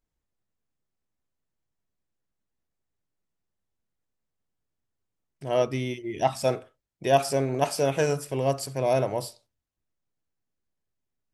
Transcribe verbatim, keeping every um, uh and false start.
اه دي احسن، دي احسن من احسن الحتت في الغطس في العالم اصلا.